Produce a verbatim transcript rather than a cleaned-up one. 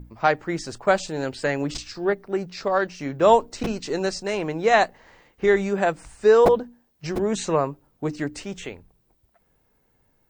The high priest is questioning them, saying, we strictly charge you, don't teach in this name. And yet, here you have filled Jerusalem with your teaching.